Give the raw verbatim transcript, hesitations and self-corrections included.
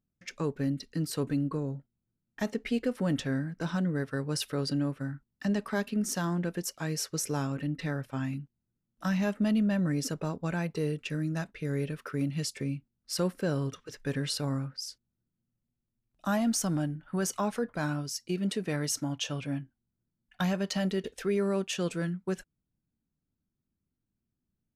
opened in Sobingol. At the peak of winter, the Hun River was frozen over, and the cracking sound of its ice was loud and terrifying. I have many memories about what I did during that period of Korean history, so filled with bitter sorrows. I am someone who has offered bows even to very small children. I have attended three-year-old children with